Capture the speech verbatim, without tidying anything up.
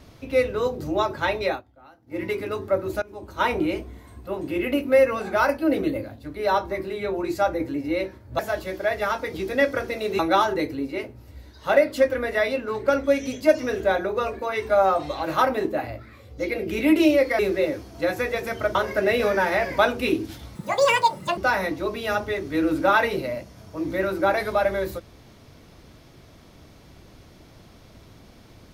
के लोग धुआं खाएंगे, आपका गिरिडीह के लोग प्रदूषण को खाएंगे, तो गिरिडीह में रोजगार क्यों नहीं मिलेगा? क्योंकि आप देख लीजिए, उड़ीसा देख लीजिए, ऐसा क्षेत्र है जहाँ पे जितने प्रतिनिधि, बंगाल देख लीजिए, हर एक क्षेत्र में जाइए, लोकल को एक इज्जत मिलता है, लोकल को एक आधार मिलता है। लेकिन गिरिडीह ये कहते हैं जैसे जैसे प्रांत नहीं होना है, बल्कि जो भी यहाँ के जनता है, जो भी यहाँ पे बेरोजगारी है, उन बेरोजगारी के बारे में